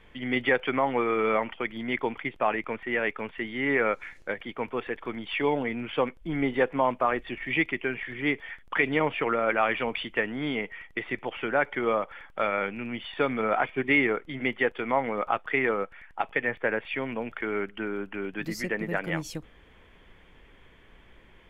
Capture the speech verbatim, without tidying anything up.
immédiatement, euh, entre guillemets, comprise par les conseillères et conseillers euh, euh, qui composent cette commission. Et nous sommes immédiatement emparés de ce sujet, qui est un sujet prégnant sur la, la région Occitanie. Et, et c'est pour cela que euh, nous nous y sommes attelés euh, immédiatement euh, après, euh, après l'installation donc, euh, de, de, de début d'année dernière. Commission.